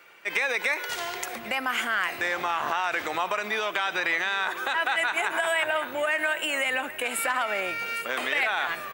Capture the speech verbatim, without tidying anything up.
¿De qué? ¿De qué? De majar. De majar, como ha aprendido Katherine. ¿Ah? Aprendiendo de los buenos y de los que saben. Pues mira.